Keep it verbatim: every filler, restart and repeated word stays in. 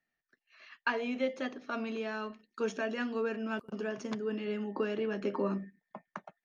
Adibidetzat, familia hau, kostaldean gobernuak kontrolatzen duen eremuko herri batekoa.